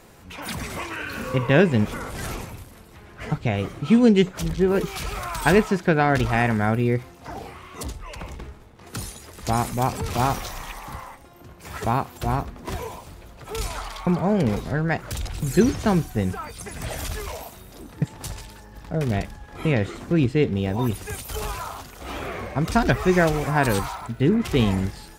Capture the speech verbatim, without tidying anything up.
It doesn't. Okay, you wouldn't just do it. I guess it's because I already had him out here. Bop, bop, bop. Bop, bop. Come on, Ermac. Do something. Ermac. Yes, please hit me at least. I'm trying to figure out how to do things.